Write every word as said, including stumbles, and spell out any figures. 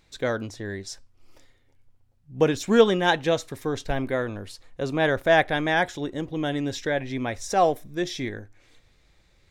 Garden series. But it's really not just for first-time gardeners. As a matter of fact, I'm actually implementing this strategy myself this year.